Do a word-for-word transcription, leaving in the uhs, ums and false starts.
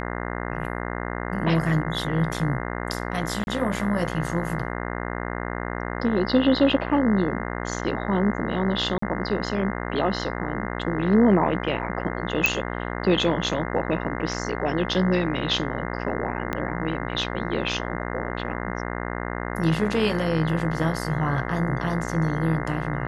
我感觉其实挺，哎，其实这种生活也挺舒服的。对，就是就是看你喜欢怎么样的生活，就有些人比较喜欢就热闹一点啊，可能就是对这种生活会很不习惯，就真的也没什么可玩的，然后也没什么夜生活这样子。你是这一类就是比较喜欢安安静的一个人待着吗？